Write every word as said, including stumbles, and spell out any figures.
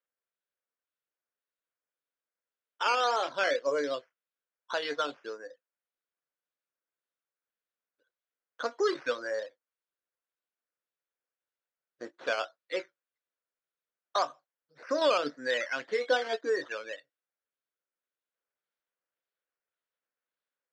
ああ、はい、わかります。俳優さんですよね。かっこいいですよね。めっちゃ。え、あ、そうなんですね。あ、警官役ですよね。